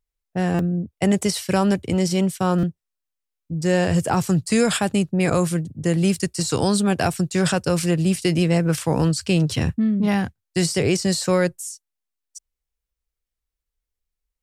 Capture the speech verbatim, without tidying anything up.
Um, en het is veranderd in de zin van de, het avontuur gaat niet meer over de liefde tussen ons, maar het avontuur gaat over de liefde die we hebben voor ons kindje. Hmm. Ja. Dus er is een soort